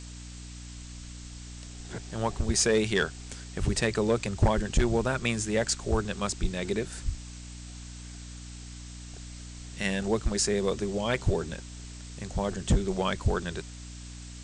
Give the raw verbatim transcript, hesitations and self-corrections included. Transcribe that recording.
And what can we say here? If we take a look in quadrant two, well, that means the x-coordinate must be negative. And what can we say about the y-coordinate? In quadrant two, the y-coordinate